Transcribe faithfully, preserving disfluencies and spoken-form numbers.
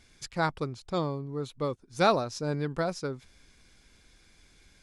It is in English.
Kaplan's tone was both zealous and impressive.